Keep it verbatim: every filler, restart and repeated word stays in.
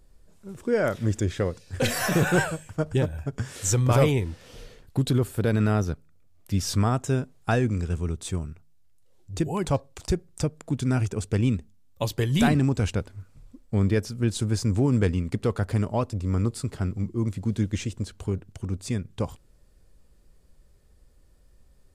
Früher mich durchschaut. Ja, the mind. Gute Luft für deine Nase. Die smarte Algenrevolution. Tipp, What? top, tipp, top, gute Nachricht aus Berlin. Aus Berlin? Deine Mutterstadt. Und jetzt willst du wissen, wo in Berlin? Gibt doch gar keine Orte, die man nutzen kann, um irgendwie gute Geschichten zu pro- produzieren. Doch.